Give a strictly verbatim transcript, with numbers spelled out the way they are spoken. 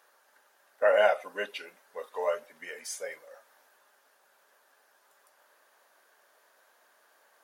Perhaps Richard was going to be a sailor.